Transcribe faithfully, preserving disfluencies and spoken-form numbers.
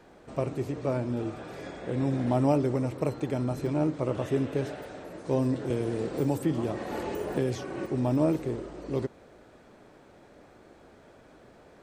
Participa en, el, en un manual de buenas prácticas nacional para pacientes con eh, hemofilia. Es un manual que lo que